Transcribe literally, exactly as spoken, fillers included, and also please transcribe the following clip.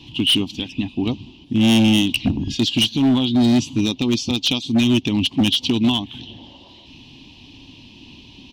включи в тях някога. И са изключително важни състезател и са част от неговите мечти от малък.